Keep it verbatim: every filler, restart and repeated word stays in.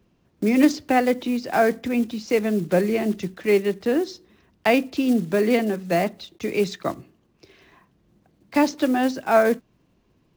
Municipalities owe twenty-seven billion dollars to creditors, eighteen billion dollars of that to Eskom. Customers owe